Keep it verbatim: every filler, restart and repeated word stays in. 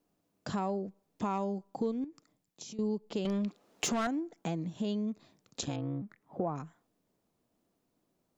Kuo Pao Kun, Chew Kheng Chuan and Heng Cheng Hwa.